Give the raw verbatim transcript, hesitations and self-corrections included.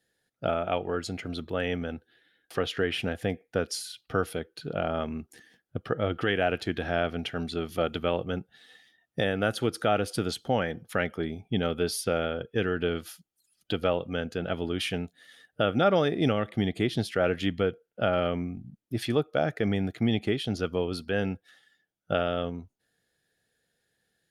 uh, outwards in terms of blame and frustration. I think that's perfect. Um, a, a great attitude to have in terms of uh, development. And that's what's got us to this point, frankly, you know, this uh, iterative development and evolution of not only, you know, our communication strategy, but um, if you look back, I mean, the communications have always been, um,